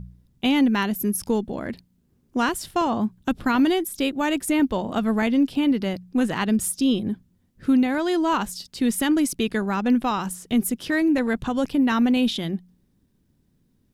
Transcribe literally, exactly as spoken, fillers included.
and Madison School Board. Last fall, a prominent statewide example of a write-in candidate was Adam Steen, who narrowly lost to Assembly Speaker Robin Vos in securing the Republican nomination.